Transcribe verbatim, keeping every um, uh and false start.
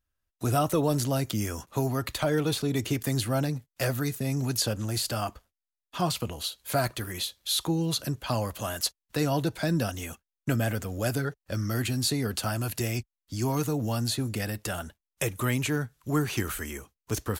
Without the ones like you, who work tirelessly to keep things running, everything would suddenly stop. Hospitals, factories, schools, and power plants, they all depend on you. No matter the weather, emergency, or time of day, you're the ones who get it done. At Grainger, we're here for you with professional